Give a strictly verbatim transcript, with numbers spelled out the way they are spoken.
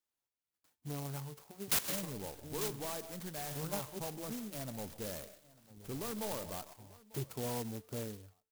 Mais on l'a retrouvé. Annual Worldwide International Homeless Animals Day. To learn more about... Et toi, mon père?